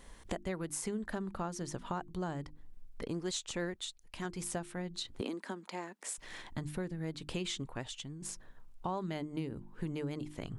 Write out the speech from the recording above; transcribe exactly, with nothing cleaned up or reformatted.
that there would soon come causes of hot blood, the English church, the county suffrage, the income tax, and further education questions, all men knew who knew anything.